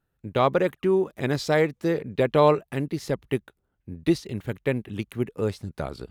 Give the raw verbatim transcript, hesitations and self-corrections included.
Dabur active اٮ۪نٛایسِڈ تہٕ Dettol anti septic ڈس infectant liquid ٲسۍ نہٕ تازٕ۔